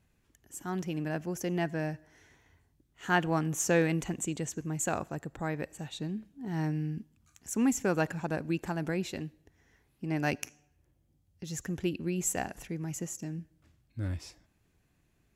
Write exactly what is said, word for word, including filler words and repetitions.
sound healing, but I've also never had one so intensely just with myself, like a private session. Um, it almost feels like I've had a recalibration, you know, like a just complete reset through my system. Nice.